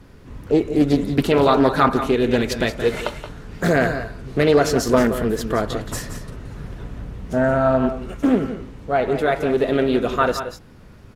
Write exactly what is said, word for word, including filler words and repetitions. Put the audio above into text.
it, it became a lot more complicated than expected. Many lessons learned from this project. Um, right, interacting with the M M U, the hottest